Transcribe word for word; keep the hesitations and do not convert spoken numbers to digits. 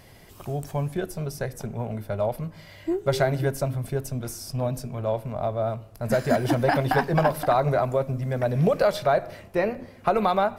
grob von vierzehn bis sechzehn Uhr ungefähr laufen. Mhm. Wahrscheinlich wird es dann von vierzehn bis neunzehn Uhr laufen, aber dann seid ihr alle schon weg und ich werde immer noch Fragen beantworten, die mir meine Mutter schreibt. Denn, hallo Mama,